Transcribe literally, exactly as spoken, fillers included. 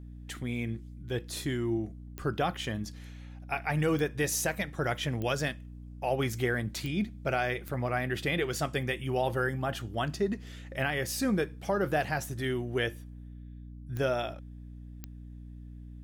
between the two productions. I, I know that this second production wasn't always guaranteed, but I, from what I understand, it was something that you all very much wanted. And I assume that part of that has to do with the